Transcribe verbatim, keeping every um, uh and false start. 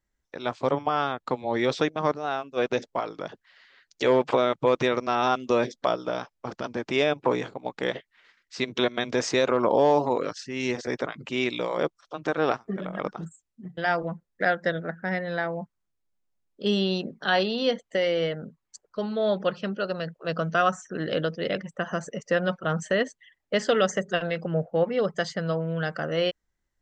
La forma como yo soy mejor nadando es de espalda. Yo puedo, puedo tirar nadando de espalda bastante tiempo y es como que simplemente cierro los ojos, así estoy tranquilo. Es bastante Te relajante, la verdad. relajas en el agua, claro, te relajas en el agua. Y ahí, este, como por ejemplo que me, me contabas el el otro día que estás estudiando francés, ¿eso lo haces también como hobby o estás yendo a una academia?